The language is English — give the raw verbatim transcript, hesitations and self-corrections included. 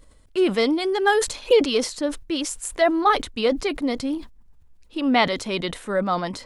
Even in the most hideous of beasts there might be a dignity. He meditated for a moment.